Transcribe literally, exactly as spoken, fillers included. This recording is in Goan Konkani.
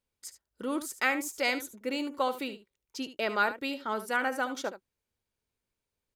Roots and stems green coffee ची एमआरपी हांव जाणा जावंक शकता?